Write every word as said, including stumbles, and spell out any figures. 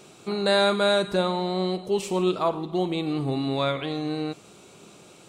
ما تنقص الأرض منهم وعند